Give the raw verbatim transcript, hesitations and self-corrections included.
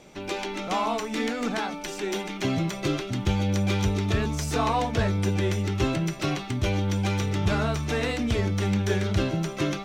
All you have to see, it's all meant to be.